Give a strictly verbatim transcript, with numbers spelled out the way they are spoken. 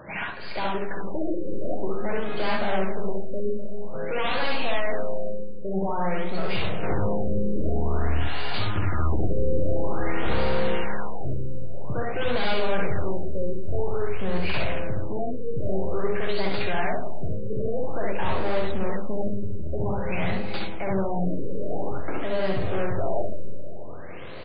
scalp completely, running down my face, dry my hair, and water in motion. Quickly now I want to complete forward motion. one percent dry, put outwards motion in one hand, and then, and then third ball.